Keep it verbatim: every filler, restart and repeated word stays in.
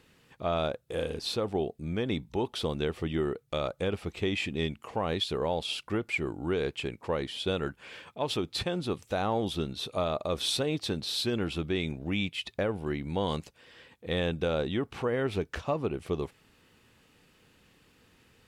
uh, uh, several, many books on there for your uh, edification in Christ. They're all Scripture-rich and Christ-centered. Also, tens of thousands uh, of saints and sinners are being reached every month, and uh, your prayers are coveted for the